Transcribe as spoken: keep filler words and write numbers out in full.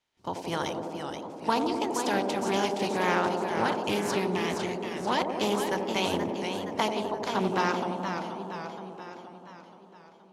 feeling. feeling. When you can start to really figure out what is your magic, what is the thing that you come back